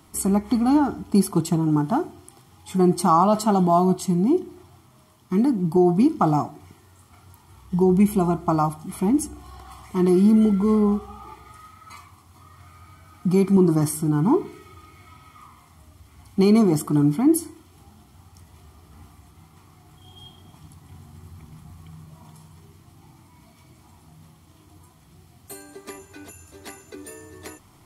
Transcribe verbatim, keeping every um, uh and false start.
సెలెక్ట్గా తీసుకొచ్చాను అనమాట. చూడండి చాలా చాలా బాగా వచ్చింది. And gobi pulao, gobi flower pulao friends. And ఈ ముగ్గు గేట్ ముందు వేస్తున్నాను, నేనే వేసుకున్నాను ఫ్రెండ్స్.